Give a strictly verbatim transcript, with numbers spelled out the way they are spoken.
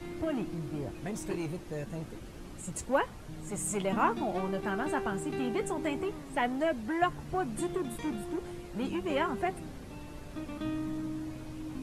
pas les I V A. Même si tu as les vitres euh, teintées. Sais-tu quoi? C'est l'erreur qu'on a tendance à penser que les vitres sont teintées. Ça ne bloque pas du tout, du tout, du tout. Les U V A, en fait,